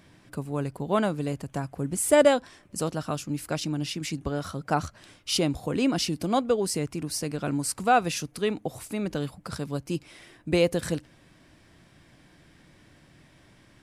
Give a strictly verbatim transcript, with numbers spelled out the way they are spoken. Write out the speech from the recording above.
קבוע לקורונה, ולעת עתה הכל בסדר, וזאת לאחר שהוא נפגש עם אנשים שהתברר אחר כך שהם חולים. השלטונות ברוסיה הטילו סגר על מוסקבה, ושוטרים אוכפים את הריחוק החברתי ביתר חלק.